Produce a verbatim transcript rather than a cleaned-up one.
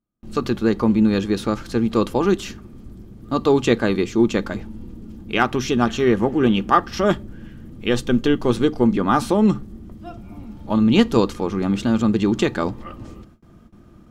Co ty tutaj kombinujesz, Wiesław? Chcesz mi to otworzyć? No to uciekaj, Wiesiu, uciekaj. Ja tu się na ciebie w ogóle nie patrzę. Jestem tylko zwykłą biomasą. On mnie to otworzył, ja myślałem, że on będzie uciekał.